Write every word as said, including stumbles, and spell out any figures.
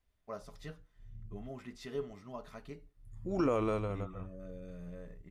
pour la sortir. Et au moment où je l'ai tiré, mon genou a craqué. Ouh là là là là Et, là. euh,